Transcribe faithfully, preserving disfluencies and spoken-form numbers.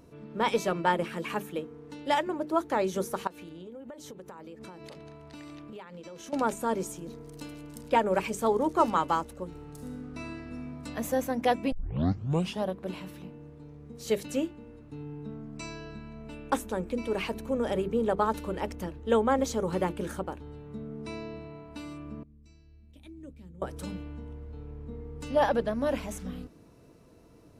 ما اجا امبارح الحفلة لأنه متوقع يجوا الصحفيين ويبلشوا بتعليقاتهم. يعني لو شو ما صار يصير كانوا رح يصوروكم مع بعضكم. أساساً كاتبين ما شارك بالحفلة. شفتي؟ أصلاً كنتوا رح تكونوا قريبين لبعضكم أكتر لو ما نشروا هداك الخبر. كأنه كان وقتهم. لا أبداً ما رح أسمعي.